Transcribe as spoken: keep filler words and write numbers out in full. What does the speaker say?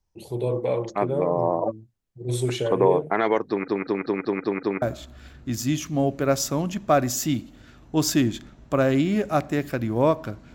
الخضار بقى وكده، الله. ورز خضار، وشعرية. انا برضو تم تم تم تم تم تم. Existe uma operação de Paris-Sique, ou seja, para ir até Carioca,